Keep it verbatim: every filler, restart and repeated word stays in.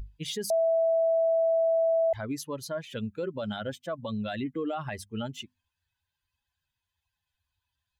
अठ्ठावीस वर्सा शंकर बनारसच्या बंगाली टोला हायस्कुलांत शिकलो.